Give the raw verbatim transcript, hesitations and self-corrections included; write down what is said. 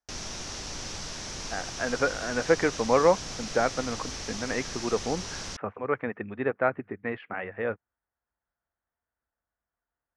أ أنا فا أنا فاكر في مرّة أنتِ عارفة إن أنا كنت إن أنا إكس فودافون، ففي مرّة كانت المديرة بتاعتي بتتناقش معايا هي